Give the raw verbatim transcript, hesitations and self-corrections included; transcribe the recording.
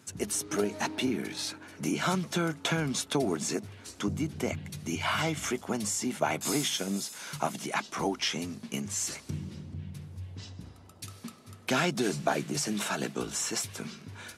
its prey appears, the hunter turns towards it to detect the high-frequency vibrations of the approaching insect. Guided by this infallible system,